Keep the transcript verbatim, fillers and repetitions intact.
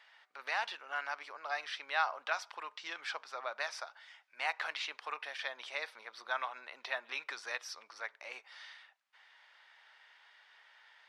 bewertet und dann habe ich unten reingeschrieben, ja, und das Produkt hier im Shop ist aber besser. Mehr könnte ich dem Produkthersteller nicht helfen. Ich habe sogar noch einen internen Link gesetzt und gesagt, ey,